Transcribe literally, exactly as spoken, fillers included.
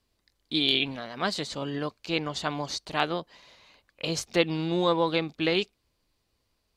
Y nada más, eso es lo que nos ha mostrado este nuevo gameplay